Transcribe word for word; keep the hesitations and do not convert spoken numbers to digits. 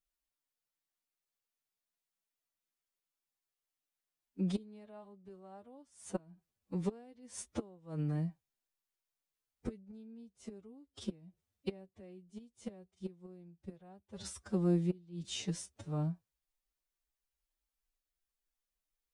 Генерал Белоросса, вы арестованы. Поднимите руки и отойдите от его императорского величества.